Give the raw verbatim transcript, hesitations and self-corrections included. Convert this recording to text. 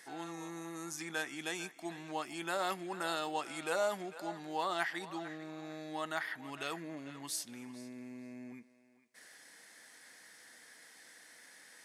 أنزل إليكم وإلهنا وإلهكم واحد ونحن له مسلمون.